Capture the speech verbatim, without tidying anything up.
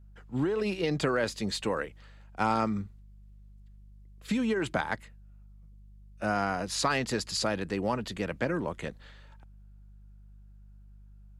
Really interesting story. Um, a few years back, uh, scientists decided they wanted to get a better look at